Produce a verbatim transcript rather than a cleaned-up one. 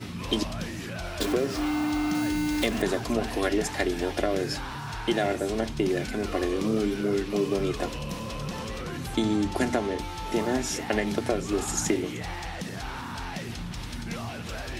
Y después empecé a como cogerles cariño otra vez. Y la verdad es una actividad que me parece muy, muy, muy bonita. Y cuéntame, ¿tienes anécdotas de este estilo?